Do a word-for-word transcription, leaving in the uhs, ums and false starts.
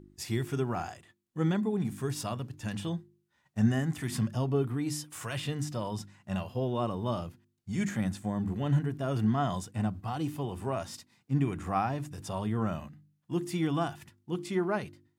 is here for the ride. Remember when you first saw the potential? And then through some elbow grease, fresh installs, and a whole lot of love, you transformed one hundred thousand miles and a body full of rust into a drive that's all your own. Look to your left. Look to your right.